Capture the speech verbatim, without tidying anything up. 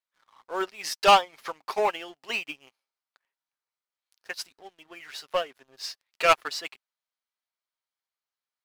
or at least dying from corneal bleeding. That's the only way to survive in this godforsaken